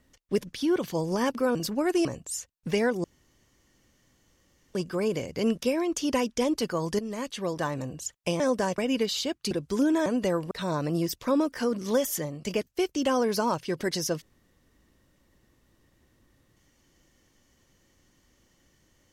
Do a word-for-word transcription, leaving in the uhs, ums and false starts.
with beautiful lab-grown worthy mints. They're graded and guaranteed identical to natural diamonds. And ready to ship to Blue Nile. And they're com and use promo code LISTEN to get fifty dollars off your purchase of